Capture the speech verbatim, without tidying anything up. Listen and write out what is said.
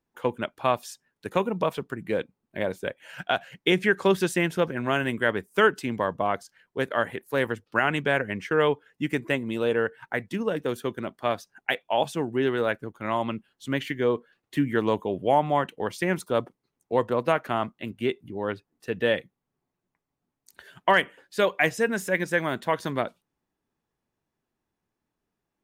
coconut puffs. The coconut puffs are pretty good, I gotta say. Uh, if you're close to Sam's Club and run in and grab a thirteen bar box with our hit flavors, brownie batter and churro, you can thank me later. I do like those coconut puffs. I also really, really like the coconut almond. So make sure you go to your local Walmart or Sam's Club or build dot com and get yours today. All right. So I said in the second segment, I'm going to talk some about